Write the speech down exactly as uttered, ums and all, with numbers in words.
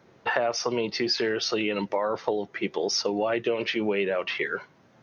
hassle me too seriously in a bar full of people, so why don't you wait out here?